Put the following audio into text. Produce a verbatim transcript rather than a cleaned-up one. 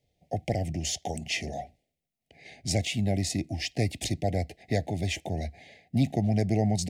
opravdu skončilo. Začínali si už teď připadat jako ve škole. Nikomu nebylo moc